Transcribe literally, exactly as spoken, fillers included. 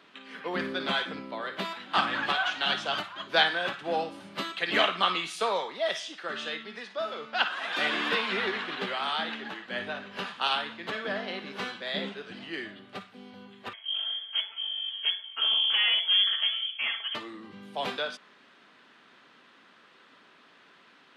With the knife and fork, I'm much nicer than a dwarf. Can your mummy sew? Yes, she crocheted me this bow. Anything you can do, I can do better. I can do anything better than you. Ooh, fondest.